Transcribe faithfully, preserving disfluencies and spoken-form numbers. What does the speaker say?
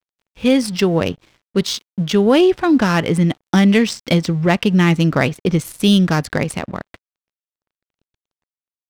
His joy, which joy from God is an under, is recognizing grace. It is seeing God's grace at work.